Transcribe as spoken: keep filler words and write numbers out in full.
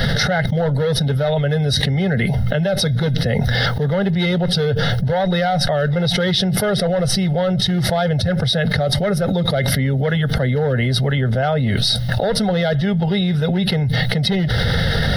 attract more growth and development in this community, and that's a good thing. We're going to be able to broadly ask our administration, first, I want to see one, two, five, and ten percent cuts. What does that look like for you? What are your priorities? What are your values? Ultimately, I do believe that we can continue